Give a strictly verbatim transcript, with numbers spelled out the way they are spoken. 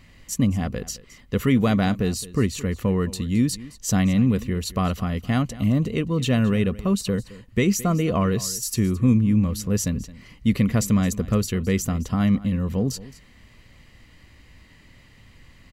Listening habits. The free web app is pretty straightforward to use. Sign in with your Spotify account and it will generate a poster based on the artists to whom you most listened. You can customize the poster based on time intervals.